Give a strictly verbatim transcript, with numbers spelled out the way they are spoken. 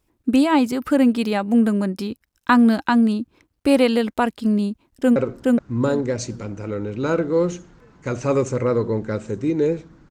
बे आइजो फोरोंगिरिया बुंदोंमोन दि आंनो आंनि पेरेलेल पार्किंनि रों रों mangas y pantalones largos, calzado cerrado con calcetines,